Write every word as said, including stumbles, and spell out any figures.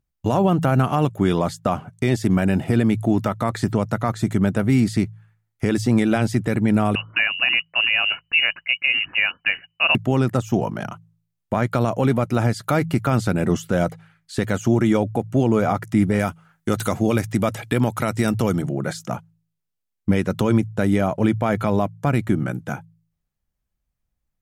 Lauantaina alkuillasta ensimmäinen helmikuuta kaksituhattakaksikymmentäviisi Helsingin länsiterminaali puolilta Suomea. Paikalla olivat lähes kaikki kansanedustajat sekä suuri joukko puolueaktiiveja, jotka huolehtivat demokratian toimivuudesta. Meitä toimittajia oli paikalla parikymmentä.